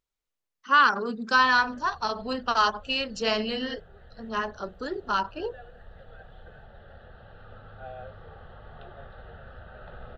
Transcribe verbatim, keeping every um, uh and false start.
हाँ, उनका नाम था अबुल बाकिर जैनिल, याद अब्दुल बाकिर।